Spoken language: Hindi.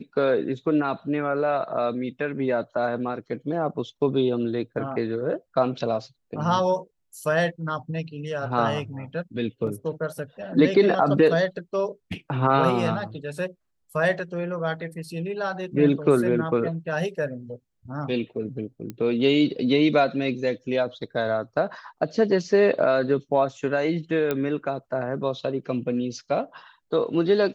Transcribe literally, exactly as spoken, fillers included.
एक इसको नापने वाला अ, मीटर भी आता है मार्केट में, आप उसको भी हम ले हाँ करके जो है काम चला सकते हाँ, हैं। वो फैट नापने के लिए आता हाँ है एक हाँ मीटर, बिल्कुल। उसको कर सकते हैं। लेकिन लेकिन अब मतलब दे, फैट तो हाँ वही है ना, हाँ कि जैसे फैट तो ये लोग आर्टिफिशियली ला देते हैं, तो बिल्कुल उससे नाप के बिल्कुल। हम क्या ही करेंगे। हाँ बिल्कुल बिल्कुल, तो यही यही बात मैं एग्जैक्टली exactly आपसे कह रहा था। अच्छा, जैसे अ, जो पॉस्चराइज्ड मिल्क आता है बहुत सारी कंपनीज का, तो मुझे लग